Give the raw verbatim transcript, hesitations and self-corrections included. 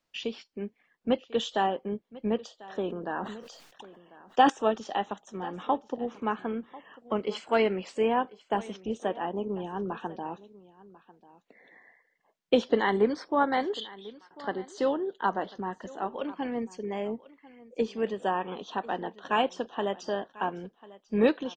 Geschichten mitgestalten, mitprägen darf. Das wollte ich einfach zu meinem Hauptberuf machen und ich freue mich sehr, dass ich dies seit einigen Jahren machen darf. Ich bin ein lebensfroher Mensch, Tradition, aber ich mag es auch unkonventionell. Ich würde sagen, ich habe eine breite Palette an Möglichkeiten